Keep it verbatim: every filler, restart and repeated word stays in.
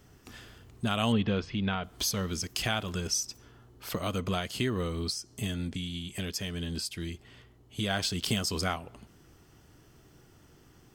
Not only does he not serve as a catalyst for other black heroes in the entertainment industry, he actually cancels out.